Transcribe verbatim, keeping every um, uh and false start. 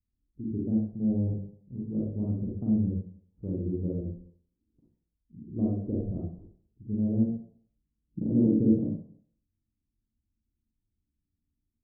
because that's more like one of the famous phrasal verbs, like get up. Did you know that? Well, I don't get up.